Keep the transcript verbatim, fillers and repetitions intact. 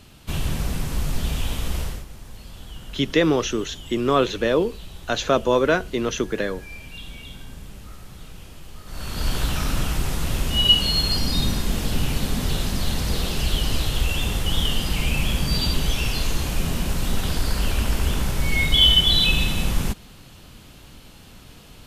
Qui té mossos i no els veu, es fa pobre i no s'ho creu.